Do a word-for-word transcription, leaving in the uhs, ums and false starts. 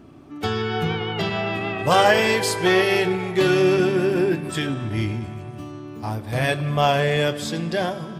Life's been good to me. I've had my ups and downs.